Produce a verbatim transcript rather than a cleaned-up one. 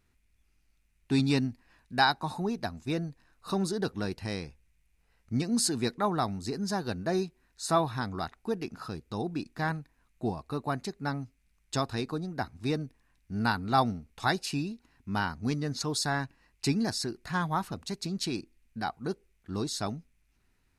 Tuy nhiên, đã có không ít đảng viên không giữ được lời thề. Những sự việc đau lòng diễn ra gần đây sau hàng loạt quyết định khởi tố bị can của cơ quan chức năng cho thấy có những đảng viên nản lòng, thoái chí mà nguyên nhân sâu xa chính là sự tha hóa phẩm chất chính trị, đạo đức, lối sống.